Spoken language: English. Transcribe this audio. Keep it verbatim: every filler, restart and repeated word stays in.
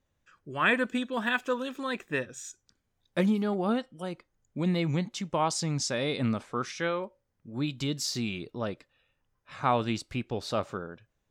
Why do people have to live like this? And you know what? Like, when they went to Ba Sing Se in the first show, we did see, like, how these people suffered.